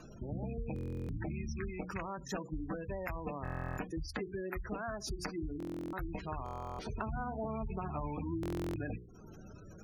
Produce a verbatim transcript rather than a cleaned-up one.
Three o'clock, tell me where they all are. They're skipping a class and stealing my car. I want my own room.